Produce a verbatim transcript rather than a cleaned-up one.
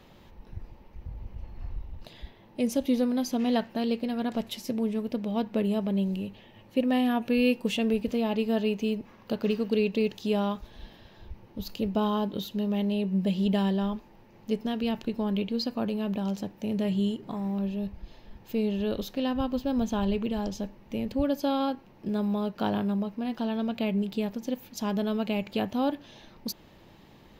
इन सब चीज़ों में ना समय लगता है, लेकिन अगर आप अच्छे से भूनोगे तो बहुत बढ़िया बनेंगे। फिर मैं यहाँ पे कोशिम्बीर की तैयारी कर रही थी। ककड़ी को ग्रेटेड किया, उसके बाद उसमें मैंने दही डाला, जितना भी आपकी क्वांटिटी उस अकॉर्डिंग आप डाल सकते हैं दही। और फिर उसके अलावा आप उसमें मसाले भी डाल सकते हैं, थोड़ा सा नमक, काला नमक। मैंने काला नमक ऐड नहीं किया था, सिर्फ सादा नमक ऐड किया था। और